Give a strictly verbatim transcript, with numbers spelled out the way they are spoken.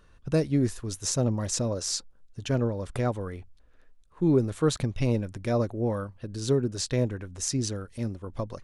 But that youth was the son of Marcellus, the general of cavalry, who in the first campaign of the Gallic War had deserted the standard of the Caesar and the Republic.